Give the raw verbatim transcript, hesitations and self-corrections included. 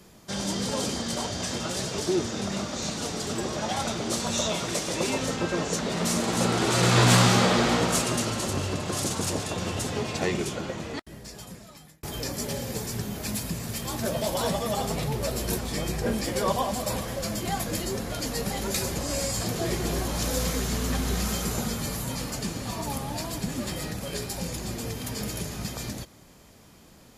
잘 익었다.